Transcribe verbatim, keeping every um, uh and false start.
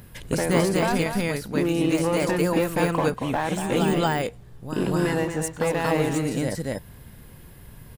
It's that that parents with you. It's that they whole family with you. And you like, wow, wow, I was really into that.